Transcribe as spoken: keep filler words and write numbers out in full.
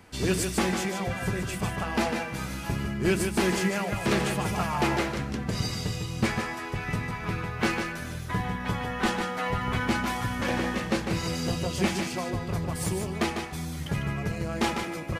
Esse sete é um frente fatal. Esse sete é um frente fatal. Tanta gente já ultrapassou a linha entre o